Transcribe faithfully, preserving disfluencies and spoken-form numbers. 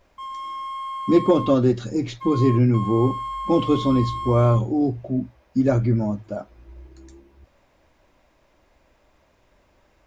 Mécontent d'être exposé de nouveau, contre son espoir, haut cou, il argumenta.